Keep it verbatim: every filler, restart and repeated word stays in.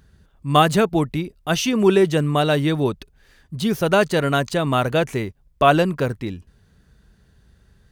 माझ्या पोटी अशी मुले जन्माला येवोत, जी सदाचरणाच्या मार्गाचे पालन करतील.